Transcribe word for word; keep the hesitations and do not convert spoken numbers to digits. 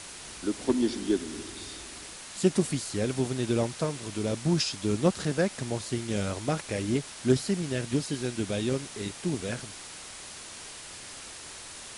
le premier juillet deux mille dix. C'est officiel, vous venez de l'entendre de la bouche de notre évêque, Monseigneur Marc Caillé. Le séminaire diocésain de Bayonne est ouvert